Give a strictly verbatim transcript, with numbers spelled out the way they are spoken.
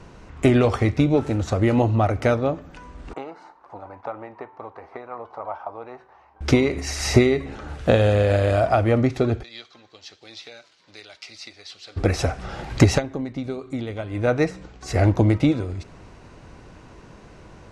El objetivo que nos habíamos marcado es fundamentalmente proteger a los trabajadores que se eh, habían visto despedidos como consecuencia de la crisis de sus empresas. Que se han cometido ilegalidades, se han cometido